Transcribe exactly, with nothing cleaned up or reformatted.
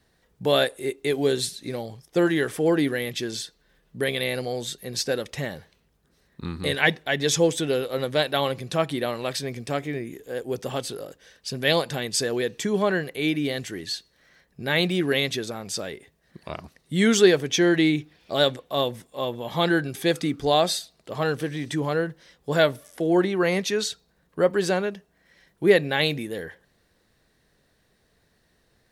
but it, it was, you know, thirty or forty ranches bringing animals instead of ten. Mm-hmm. And I I just hosted a, an event down in Kentucky, down in Lexington, Kentucky, uh, with the Hudson uh, Valentine sale. We had two hundred eighty entries, ninety ranches on site. Wow. Usually a maturity of of of one hundred fifty plus, one hundred fifty to two hundred. We'll have forty ranches represented. We had ninety there.